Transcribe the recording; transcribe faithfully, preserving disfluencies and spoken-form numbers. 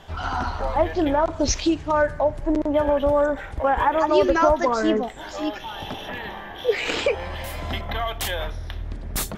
I can melt this key card, open the yellow door, but I don't How know what the crowbar is. Key card? He got us.